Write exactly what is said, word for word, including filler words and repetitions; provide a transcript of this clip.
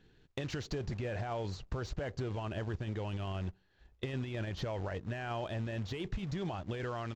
interested to get Hal's perspective on everything going on in the N H L right now. And then J P Dumont later on